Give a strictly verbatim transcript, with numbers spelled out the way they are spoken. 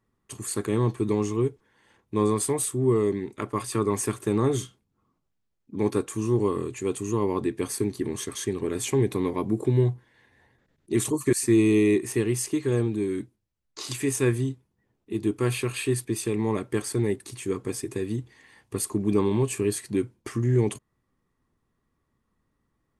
Je trouve ça quand même un peu dangereux, dans un sens où, euh, à partir d'un certain âge, bon, t'as toujours, euh, tu vas toujours avoir des personnes qui vont chercher une relation, mais t'en auras beaucoup moins. Et je trouve que c'est, c'est risqué quand même de kiffer sa vie et de pas chercher spécialement la personne avec qui tu vas passer ta vie, parce qu'au bout d'un moment, tu risques de plus en